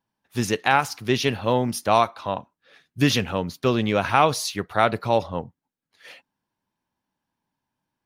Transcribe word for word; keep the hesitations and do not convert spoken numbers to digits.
Visit ask vision homes dot com. Vision Homes, building you a house you're proud to call home.